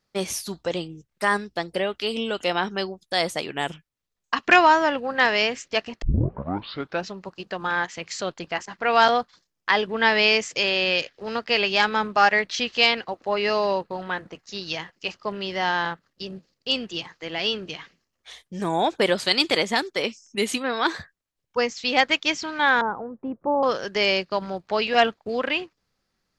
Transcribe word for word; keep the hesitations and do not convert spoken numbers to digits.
Me súper encantan, creo que es lo que más me gusta desayunar. ¿Has probado alguna vez, ya que estás un poquito más exóticas, has probado alguna vez eh, uno que le llaman butter chicken o pollo con mantequilla, que es comida in- india, de la India? No, pero suena interesante. Decime más. Pues fíjate que es una, un tipo de como pollo al curry.